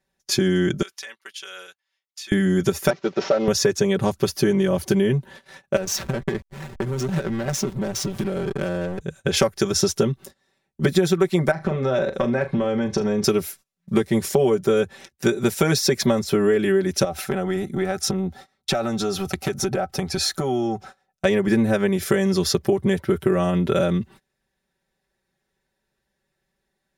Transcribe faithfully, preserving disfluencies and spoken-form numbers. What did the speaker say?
to the temperature, to the fact that the sun was setting at half past two in the afternoon. Uh, so it was a massive, massive, you know, uh, a shock to the system. But just looking back on the on that moment, and then sort of looking forward, the, the the first six months were really, really tough. You know, we we had some challenges with the kids adapting to school. Uh, you know, we didn't have any friends or support network around. Um,